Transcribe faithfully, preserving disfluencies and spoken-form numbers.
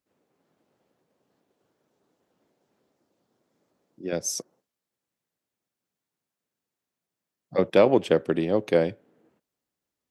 Yes. Oh, Double Jeopardy, okay.